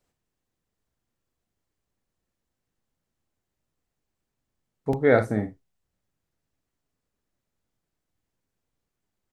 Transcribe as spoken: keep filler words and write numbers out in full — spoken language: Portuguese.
Por que assim?